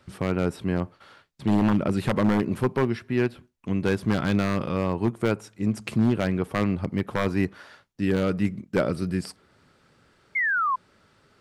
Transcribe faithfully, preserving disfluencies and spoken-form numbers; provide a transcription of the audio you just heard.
Fall, da ist mir, ist mir jemand, also ich habe American Football gespielt und da ist mir einer äh, rückwärts ins Knie reingefallen und hat mir quasi die, die, der, also das